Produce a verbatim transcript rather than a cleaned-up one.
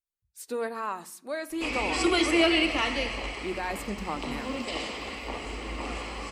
Stuart Haas, where's he going? 숨어 있어, 여기 이렇게 앉아 있어. You guys can talk now.